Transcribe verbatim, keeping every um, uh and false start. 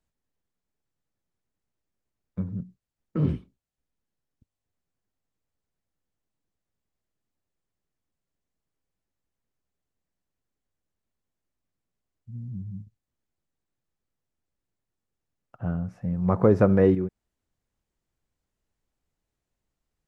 Uhum. Uhum. Ah, sim. Uma coisa meio.